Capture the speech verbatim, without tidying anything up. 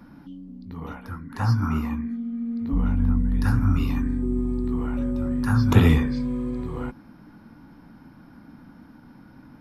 Duerme tan bien, duerme tan bien, duerme tan tres.